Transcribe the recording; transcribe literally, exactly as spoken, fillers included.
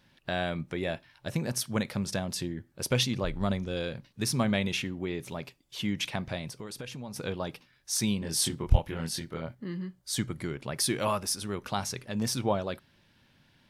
Um, but yeah, I think that's when it comes down to, especially like running the, this is my main issue with like huge campaigns, or especially ones that are like seen as super popular and super, mm-hmm. super good. Like, oh, this is a real classic. And this is why I like